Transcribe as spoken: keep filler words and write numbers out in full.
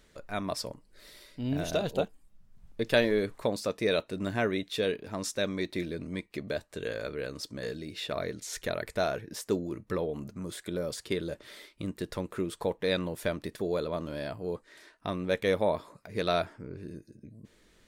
Amazon. Mm, just det, just det. Jag kan ju konstatera att den här Reacher, han stämmer ju tydligen mycket bättre överens med Lee Childs karaktär. Stor, blond, muskulös kille. Inte Tom Cruise kort, en komma femtiotvå eller vad han nu är. Och han verkar ju ha hela